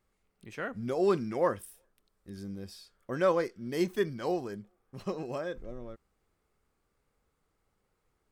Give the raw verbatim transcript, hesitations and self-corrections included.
You sure? Nolan North is in this. Or no, wait, Nathan Nolan. What? I don't know what.